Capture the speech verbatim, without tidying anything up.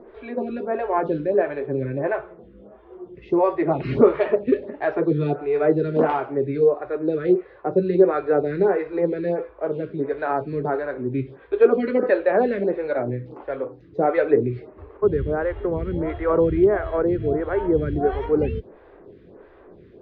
इसलिए तो मतलब पहले वहां चलते हैं लैमिनेशन कराने, है ना। शो ऑफ दिखा ऐसा कुछ बात नहीं है भाई, जरा मेरे हाथ में थी वो, असल में भाई असल लेके भाग जाता है ना, इसलिए मैंने और रख ली थी अपने हाथ में, उठा के रख ली थी। तो चलो फटाफट चलते हैं ना लैमिनेशन कराने। चलो चाबी अब ले ली। तो देखो यार, एक तो वहाँ पे मीटी और हो रही है और एक हो रही है भाई ये वाली, देखो बुलेट।